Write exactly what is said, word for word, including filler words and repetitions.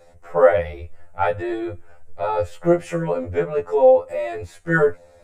pray. I do uh, scriptural and biblical and spiritual